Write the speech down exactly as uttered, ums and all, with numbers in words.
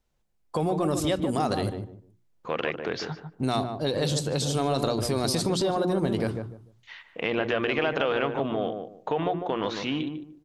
¿Cómo conocí a tu madre? Correcto, esa. No, eh, eso, es- eso es una mala traducción. ¿Así es como se llama Latinoamérica? En Latinoamérica la tradujeron como ¿Cómo conocí